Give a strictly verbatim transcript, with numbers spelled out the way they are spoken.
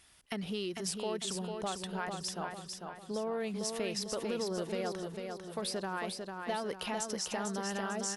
And he, the scourged one, thought to hide himself, lowering his face, but little availed him. For said I, Thou that castest down thine eyes,